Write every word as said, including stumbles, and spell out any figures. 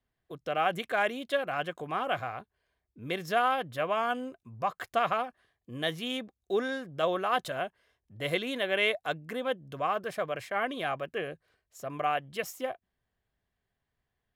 उत्तराधिकारी च राजकुमारः, मिर्ज़ा जवान् बख्तः नजीब् उल् दौला च देहलीनगरे अग्रिमद्वादश वर्षाणि यावत् सम्राज्यस्य